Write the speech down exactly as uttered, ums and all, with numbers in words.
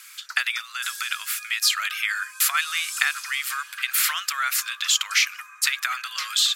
Adding a little bit of mids right here. Finally, add reverb in front or after the distortion. Take down the lows